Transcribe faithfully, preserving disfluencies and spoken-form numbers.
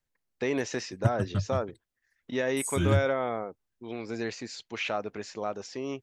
Tem necessidade, sabe? E aí, quando eu Sim. era uns exercícios puxados pra esse lado assim,